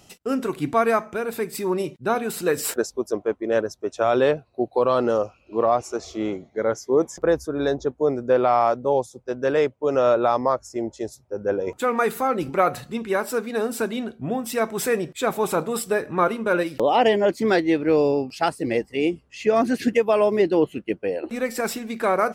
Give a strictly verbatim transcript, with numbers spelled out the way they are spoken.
Întruchiparea perfecțiunii. Darius Leț. Crescuți în pepinere speciale, cu coroană groasă și grăsuți, prețurile începând de la două sute de lei până la maxim cinci sute de lei. Cel mai falnic brad din piață vine însă din Munții Apuseni și a fost adus de Marin Belei. Are înălțimea de vreo șase metri și eu am zis undeva la o mie două sute pe el. Direcția Silvica Arad